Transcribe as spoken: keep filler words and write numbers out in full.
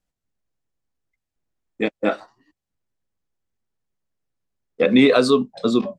Ja, ja. Ja, nee, also, also